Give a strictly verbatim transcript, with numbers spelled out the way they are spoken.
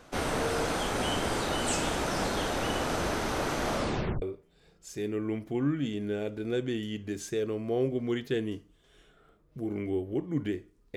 seno lumpol ina adana ɓe yidde seno mawgo Mauritanie ɓurgo woɗɗude